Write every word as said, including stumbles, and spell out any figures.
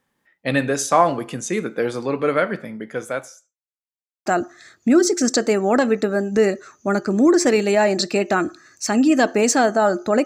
And in this song, we can see that there's a little bit of everything because that's dal music சிஸ்டத்தை ஓட விட்டு வந்து உனக்கு மூடு சரியில்லையா என்று கேட்டான். சங்கீதா பேசாததால் தொலை